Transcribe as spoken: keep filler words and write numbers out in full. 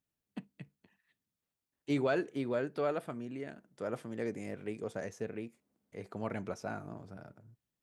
Igual, igual toda la familia, toda la familia que tiene Rick, o sea, ese Rick es como reemplazada, ¿no? O sea,